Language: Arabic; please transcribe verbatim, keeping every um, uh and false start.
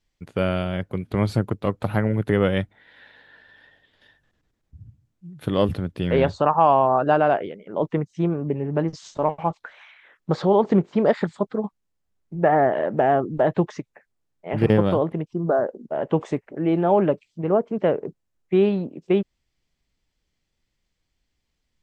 انت كنت مثلا كنت اكتر حاجة ممكن تجيبها ايه في الالتيميت تيم هي يعني؟ الصراحه، لا لا لا يعني الالتيميت تيم بالنسبه لي الصراحه، بس هو الالتيميت تيم اخر فتره بقى بقى بقى توكسيك. يعني اخر ليه فتره بقى؟ الالتيميت تيم بقى بقى توكسيك، لان اقول لك دلوقتي انت في في